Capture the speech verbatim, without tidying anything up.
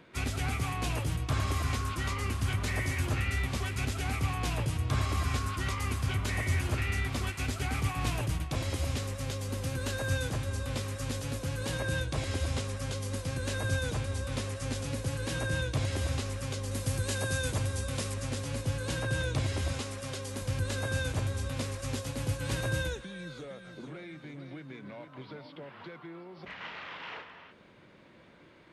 Possessed of devils.